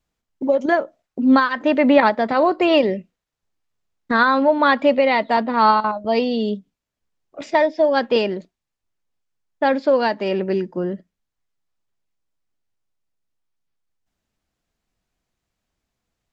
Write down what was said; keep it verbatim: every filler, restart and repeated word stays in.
मतलब माथे पे भी आता था वो तेल। हाँ वो माथे पे रहता था। वही। और सरसों का तेल। सरसों का तेल बिल्कुल।